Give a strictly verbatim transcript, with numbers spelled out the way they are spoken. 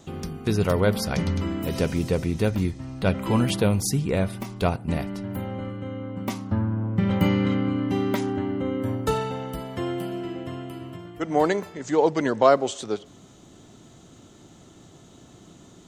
Visit our website at w w w dot cornerstone c f dot net. Good morning. If you'll open your Bibles to the